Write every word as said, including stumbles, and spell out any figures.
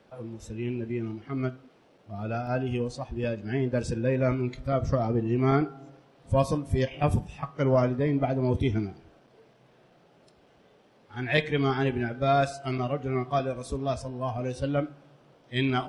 المرسلين نبينا محمد وعلى آله وصحبه أجمعين. درس الليلة من كتاب شعب الإيمان، فصل في حفظ حق الوالدين بعد موتهما. عن عكرمة عن ابن عباس أن رجلا قال لرسول الله صلى الله عليه وسلم: إن